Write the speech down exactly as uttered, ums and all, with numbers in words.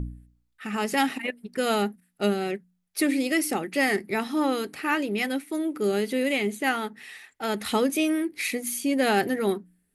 还好像还有一个呃，就是一个小镇，然后它里面的风格就有点像呃淘金时期的那种